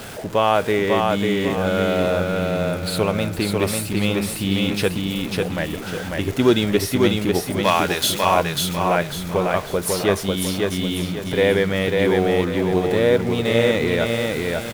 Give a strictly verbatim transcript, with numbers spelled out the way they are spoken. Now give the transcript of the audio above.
occupate, occupate di eh, solamente investimenti, cioè di, cioè di meglio, cioè meglio, di che tipo di investimenti, di investimenti occupate su, fate, su, fate, su, a, a qualsiasi, qualsiasi breve, medio, lungo termine e a, e a